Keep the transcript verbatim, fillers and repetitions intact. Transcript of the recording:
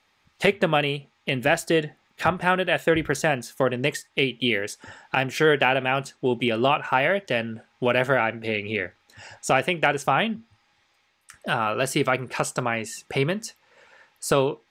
Take the money, invest it, compound it at thirty percent for the next eight years. I'm sure that amount will be a lot higher than whatever I'm paying here. So I think that is fine. Uh, let's see if I can customize payment. So